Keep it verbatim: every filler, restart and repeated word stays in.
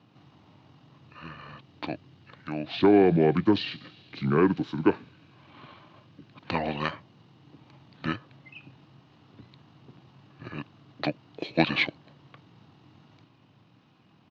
えっと、シャワーも浴びたし、着替えるとするか。なるほどね。で、えっと、ここでしょ。